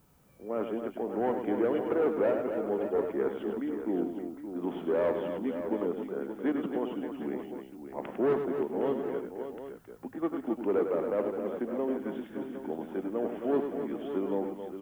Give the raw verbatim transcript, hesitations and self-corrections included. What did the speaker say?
um agente econômico, ele é um empresário como outro qualquer. Se o microindustrial, se o microcomerciante, se eles constituem uma força econômica, por que o agricultor é tratado como se ele não existisse, como se ele não fosse isso, se ele não